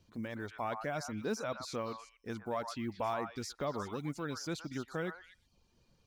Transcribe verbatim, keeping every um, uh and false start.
Commanders podcast, and this episode is brought to you by Discover. Looking for an assist with your credit